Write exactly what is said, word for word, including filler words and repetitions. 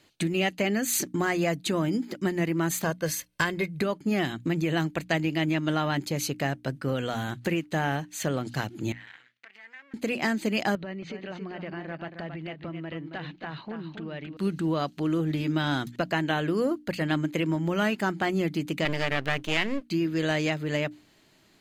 Dunia tenis, Maya Joint menerima status underdog-nya menjelang pertandingannya melawan Jessica Pegula. Berita selengkapnya. Menteri Anthony Albanese telah mengadakan rapat kabinet pemerintah tahun dua ribu dua puluh lima. Pekan lalu, Perdana Menteri memulai kampanye di tiga negara bagian di wilayah-wilayah